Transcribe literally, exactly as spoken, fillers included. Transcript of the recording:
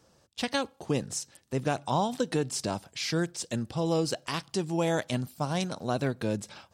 Check out Quince. They've got all the good stuff, shirts and polos, activewear, and fine leather goods,